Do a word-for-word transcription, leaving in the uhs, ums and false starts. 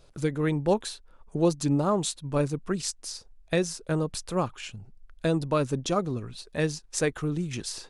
The green box was denounced by the priests as an obstruction and by the jugglers as sacrilegious.